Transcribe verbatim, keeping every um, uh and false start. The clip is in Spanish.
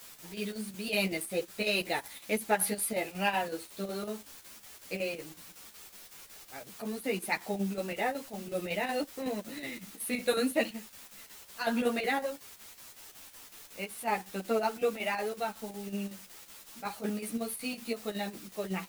virus viene, se pega, espacios cerrados, todo, eh, ¿cómo se dice? Conglomerado, conglomerado, sí, todo encerrado, aglomerado, exacto, todo aglomerado bajo un, bajo el mismo sitio, con la, con la